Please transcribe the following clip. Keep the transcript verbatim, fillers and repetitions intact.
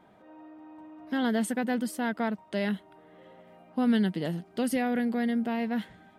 Me ollaan tässä katseltu sääkarttoja. Huomenna pitäisi olla tosi aurinkoinen päivä.